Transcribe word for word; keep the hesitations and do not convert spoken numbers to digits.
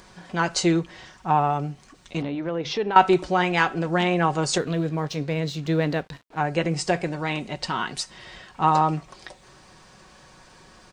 not to, um, you know, you really should not be playing out in the rain, although certainly with marching bands you do end up uh, getting stuck in the rain at times. Um,